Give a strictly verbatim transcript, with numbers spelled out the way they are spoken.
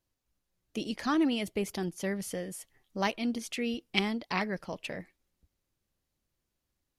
The economy is based on services, light industry and agriculture.